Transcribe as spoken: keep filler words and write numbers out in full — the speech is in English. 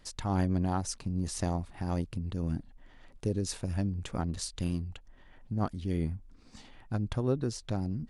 time in asking yourself how he can do it. That is for him to understand, not you. Until it is done,